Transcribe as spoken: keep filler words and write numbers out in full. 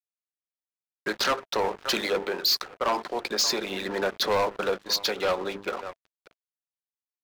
Le Tractor Chelyabinsk remporte les séries éliminatoires de la Vyschaïa Liga.